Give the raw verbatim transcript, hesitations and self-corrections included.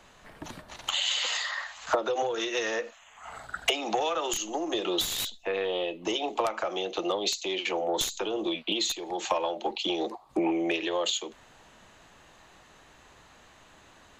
Adamo, é, embora os números é, de emplacamento não estejam mostrando isso, eu vou falar um pouquinho melhor sobre